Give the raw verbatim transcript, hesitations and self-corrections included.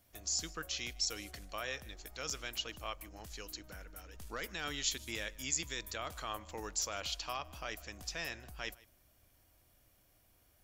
and super cheap, so you can buy it, and if it does eventually pop, you won't feel too bad about it. Right now you should be at ezvid dot com forward slash top hyphen ten hyphen